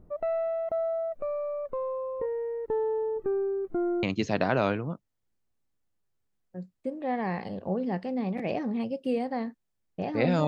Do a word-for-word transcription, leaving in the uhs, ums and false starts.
Ngàn chị xài đã đời luôn á. Tính ra là ủa là cái này nó rẻ hơn hai cái kia á ta? Rẻ hơn. Rẻ hơn.